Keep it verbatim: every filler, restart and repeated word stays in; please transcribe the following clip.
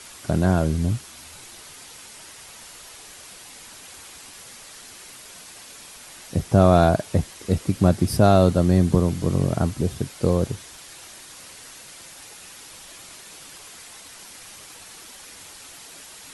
cannabis, ¿no? Estaba estigmatizado también por, por amplios sectores.